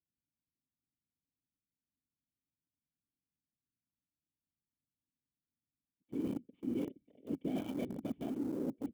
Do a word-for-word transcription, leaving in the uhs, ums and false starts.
Sí, sí, eh, que a veces pasa algo